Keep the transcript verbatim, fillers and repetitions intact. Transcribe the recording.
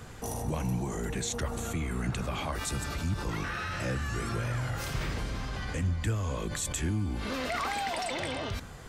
One word has struck fear into the hearts of people everywhere. And dogs, too.